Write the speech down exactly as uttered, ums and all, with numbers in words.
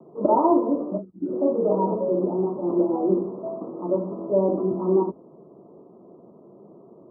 baik, kita juga harus jadi anak yang baik, harus jadi anak